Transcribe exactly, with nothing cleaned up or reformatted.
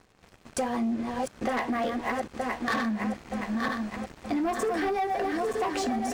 done uh, that night at that night um, at that night. Um, and I'm also kind of a perfectionist.